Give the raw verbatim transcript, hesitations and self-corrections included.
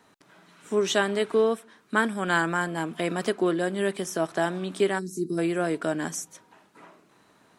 فروشنده گفت: من هنرمندم. قیمت گلدانی را که ساخته‌ام میگیرم. زیبایی رایگان است.